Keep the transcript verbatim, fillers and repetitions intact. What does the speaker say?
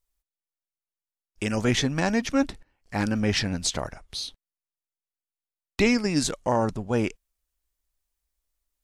Innovation Management, Animation and Startups. Dailies are the way